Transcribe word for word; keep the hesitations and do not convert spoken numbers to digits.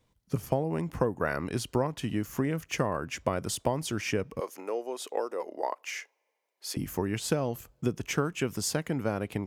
The following program is brought to you free of charge by the sponsorship of Novus Ordo Watch. See for yourself that the Church of the Second Vatican